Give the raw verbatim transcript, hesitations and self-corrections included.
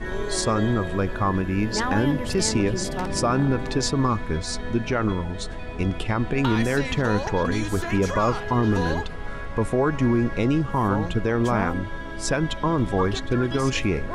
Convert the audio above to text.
son of Lycomedes, and Tisias, son of Tisimachus, the generals, encamping in their territory with the above armament, before doing any harm to their land, sent envoys to negotiate.